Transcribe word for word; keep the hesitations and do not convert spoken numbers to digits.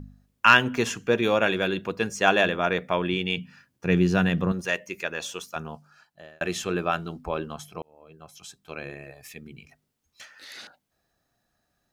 anche superiore a livello di potenziale alle varie Paolini, Trevisan e Bronzetti, che adesso stanno eh, risollevando un po' il nostro, il nostro settore femminile.